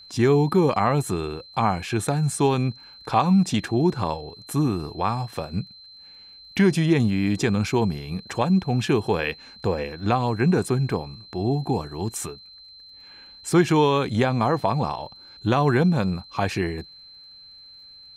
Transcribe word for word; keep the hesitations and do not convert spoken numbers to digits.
九个儿子二十三孙，扛起锄头自挖坟。这句谚语就能说明传统社会对老人的尊重不过如此。虽说养儿防老，老人们还是